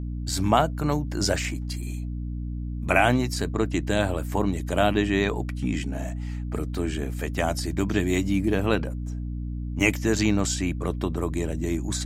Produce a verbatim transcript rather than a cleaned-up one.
Zmáknout zašití. Bránit se proti téhle formě krádeže je obtížné, protože feťáci dobře vědí, kde hledat. Někteří nosí proto drogy raději u